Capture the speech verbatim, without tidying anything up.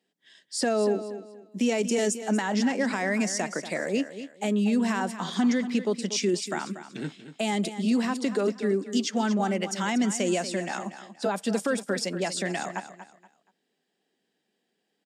So, so the idea is, imagine that you're hiring a secretary and you have one hundred people to choose from. And you have to go through each one one at a time and say yes or no. So after the first person, yes or no.